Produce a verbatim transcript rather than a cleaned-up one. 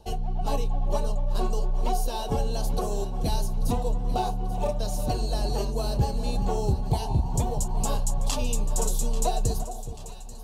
Marihuano, ando pisado en las drogas. Cinco barritas en la lengua de mi boca. Vivo machín por si un día después